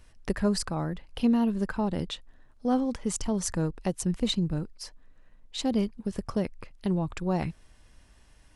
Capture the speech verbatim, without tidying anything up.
The Coast Guard came out of the cottage, leveled his telescope at some fishing boats, shut it with a click, and walked away.